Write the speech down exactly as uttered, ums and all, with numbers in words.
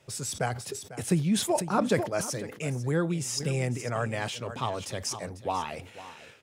Suspect it's a useful object lesson in where we stand in our national politics and why.